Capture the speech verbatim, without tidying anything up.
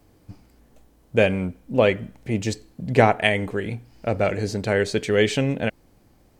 then, like, he just got angry about his entire situation. And